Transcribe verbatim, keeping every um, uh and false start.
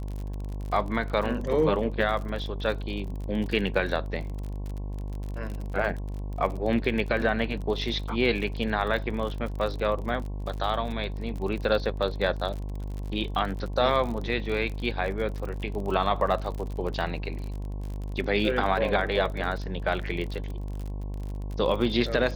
अब मैं करूँ हुँ, तो ओह! करूँ क्या? अब मैं सोचा कि घूम के निकल जाते हैं। हुँ, हुँ। हैं? अब घूम के निकल जाने की कोशिश किए लेकिन हालाँकि मैं उसमें फँस गया और मैं बता रहा हूँ मैं इतनी बुरी तरह से फँस गया था, कि हुँ। अंततः मुझे जो है कि हाईवे अथॉरिटी को बुलाना पड़ा था खुद को बचाने के लिए, कि भई अरे हमारी बाप गाड़ी रे! आप यहाँ से निकाल के ले चलिए। तो अभी जिस तरह